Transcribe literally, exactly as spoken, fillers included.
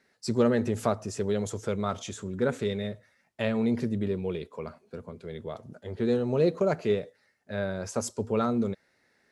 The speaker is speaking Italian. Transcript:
Sicuramente, infatti, se vogliamo soffermarci sul grafene, è un'incredibile molecola per quanto mi riguarda. È un'incredibile molecola che eh, sta spopolando